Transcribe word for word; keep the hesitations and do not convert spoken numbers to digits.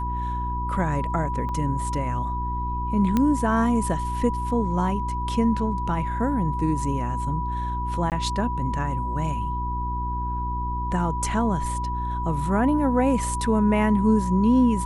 cried Arthur Dimmesdale, in whose eyes a fitful light, kindled by her enthusiasm, flashed up and died away. "Thou tellest of running a race to a man whose knees